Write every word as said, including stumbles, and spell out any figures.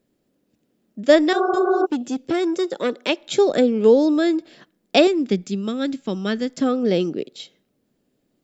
The number will be dependent on actual enrolment and the demand for mother tongue language